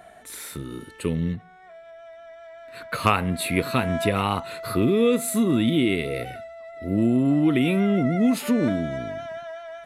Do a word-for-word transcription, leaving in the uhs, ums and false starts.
此中。看取汉家何似夜，武陵无数